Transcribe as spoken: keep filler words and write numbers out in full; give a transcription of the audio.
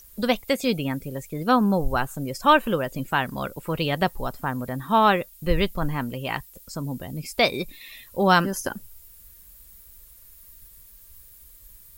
Då väcktes ju idén till att skriva om Moa som just har förlorat sin farmor och få reda på att farmodern har burit på en hemlighet som hon börjar nysta i. Och, just det.